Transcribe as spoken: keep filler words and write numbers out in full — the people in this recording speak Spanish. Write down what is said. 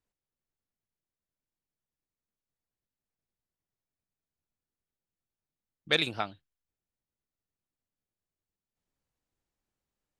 Bellingham.